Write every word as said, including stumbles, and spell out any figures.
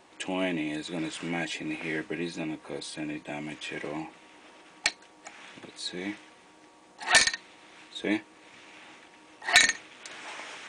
twenty is going to smash in here, but it's not going to cause any damage at all. Let's see. See?